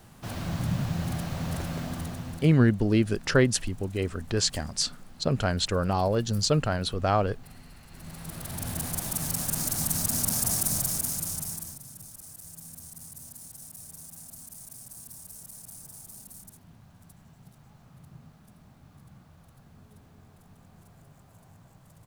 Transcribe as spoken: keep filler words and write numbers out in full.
Amory believed that tradespeople gave her discounts, sometimes to her knowledge and sometimes without it.